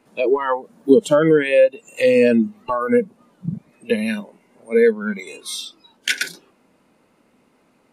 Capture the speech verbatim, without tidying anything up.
that wire will turn red and burn it down, whatever it is.